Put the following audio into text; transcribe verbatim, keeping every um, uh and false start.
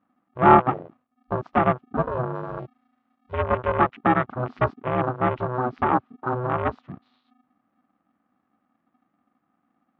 Well then, instead of bullying me, you would do much better to assist me in avenging myself on my mistress.